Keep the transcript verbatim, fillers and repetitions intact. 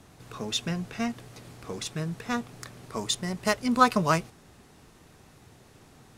Postman Pat, Postman Pat, Postman Pat, in black and white.